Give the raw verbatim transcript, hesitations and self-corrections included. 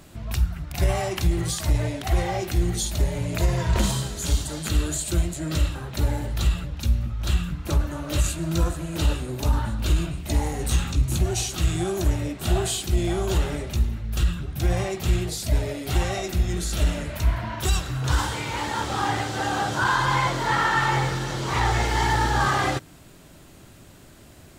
Beg you to stay, beg you to stay. Yeah. Sometimes you're a stranger in my bed. Don't know if you love me or you want me dead. You push me away, push me away. Beg me to stay, beg me to stay. I'll be in the morning for the morning time.